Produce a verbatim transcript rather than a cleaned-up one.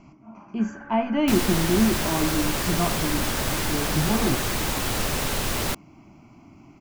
It's either you can do it or you cannot do it. Okay